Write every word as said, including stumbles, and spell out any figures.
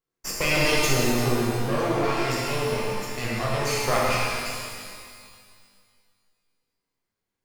Expanded to include row-wise buildings and other structures.